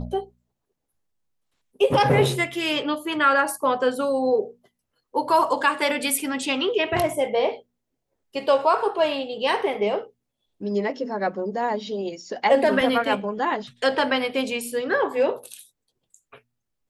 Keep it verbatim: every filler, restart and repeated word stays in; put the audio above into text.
E tu acredita que, no final das contas, o, o, o carteiro disse que não tinha ninguém para receber? Que tocou a campainha e ninguém atendeu? Menina, que vagabundagem isso. É Eu também muita não entendi. vagabundagem. Eu também não entendi isso, não, viu?